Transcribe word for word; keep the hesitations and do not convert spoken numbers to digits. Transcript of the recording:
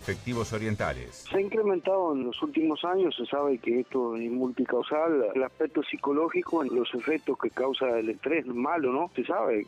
Efectivos orientales. Se ha incrementado en los últimos años, se sabe que esto es multicausal, el aspecto psicológico, los efectos que causa el estrés malo, ¿no? Se sabe